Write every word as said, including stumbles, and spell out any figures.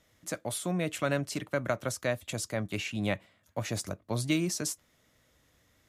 V roce osm je členem církve bratrské v Českém Těšíně. O šest let později se